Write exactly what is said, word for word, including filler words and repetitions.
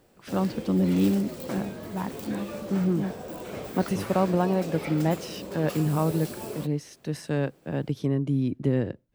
Verantwoord ondernemen uh, werkt naar. Mm-hmm. Ja. Maar het is vooral belangrijk dat de match uh, inhoudelijk er is tussen uh, degene die de